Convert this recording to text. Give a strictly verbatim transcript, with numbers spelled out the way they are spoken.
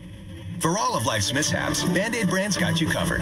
For all of life's mishaps, Band-Aid brand's got you covered.